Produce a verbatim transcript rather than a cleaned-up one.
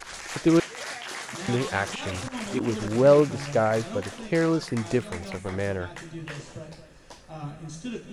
But there was no action. It was well disguised by the careless indifference of her manner.